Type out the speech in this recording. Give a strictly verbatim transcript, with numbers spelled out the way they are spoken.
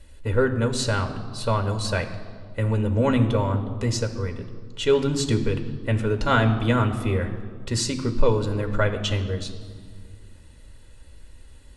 They heard no sound, saw no sight, and when the morning dawned, they separated, chilled and stupid, and for the time beyond fear, to seek repose in their private chambers.